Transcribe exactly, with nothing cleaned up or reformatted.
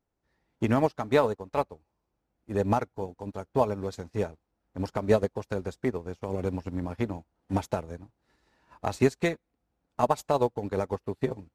Y no hemos cambiado de contrato y de marco contractual en lo esencial. Hemos cambiado de coste del despido, de eso hablaremos, me imagino, más tarde, ¿no? Así es que ha bastado con que la construcción